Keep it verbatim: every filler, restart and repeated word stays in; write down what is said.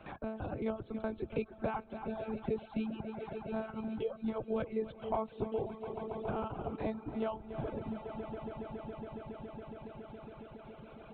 Uh, you know, sometimes it takes back uh, to see, um, you know, what is possible, um, and, you know,